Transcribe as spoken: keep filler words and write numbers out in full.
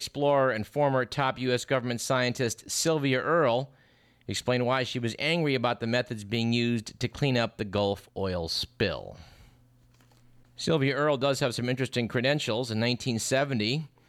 explorer and former top U S government scientist Sylvia Earle explained why she was angry about the methods being used to clean up the Gulf oil spill. Sylvia Earle does have some interesting credentials. In nineteen seventy,